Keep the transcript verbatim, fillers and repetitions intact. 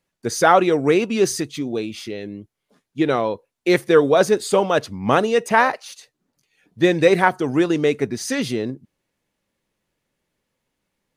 the Saudi Arabia situation, you know, if there wasn't so much money attached, then they'd have to really make a decision.